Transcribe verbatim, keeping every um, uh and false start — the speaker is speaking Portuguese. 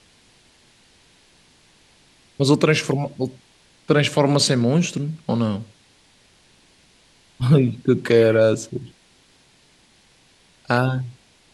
Mas ele transforma, ele transforma-se em monstro ou não? Ai, que caraças. Ah.